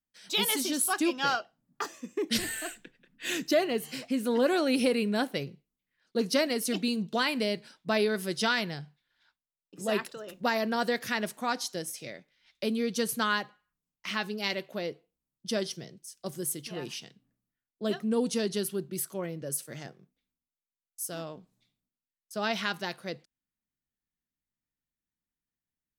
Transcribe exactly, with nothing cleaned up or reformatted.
Janice, is just fucking stupid. Up. Janice, he's literally hitting nothing. Like, Janice, you're being blinded by your vagina. Exactly. Like, by another kind of crotch dust here. And you're just not having adequate judgment of the situation. Yeah. Like, yep. no judges would be scoring this for him. So, so I have that credit.